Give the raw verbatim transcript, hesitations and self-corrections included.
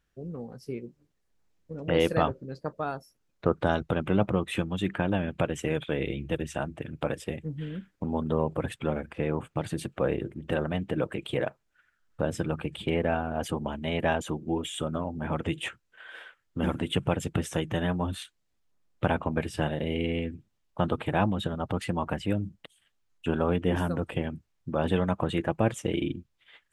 uno, así, una muestra de Epa, lo que uno es capaz. total. Por ejemplo, la producción musical a mí me parece re interesante, me parece Ujú. un mundo por explorar que, uf, parce, se puede literalmente lo que quiera. Puede hacer lo que quiera, a su manera, a su gusto, ¿no? Mejor dicho. Mejor dicho, parce, pues ahí tenemos para conversar eh, cuando queramos en una próxima ocasión. Yo lo voy dejando Listo. que voy a hacer una cosita, parce, y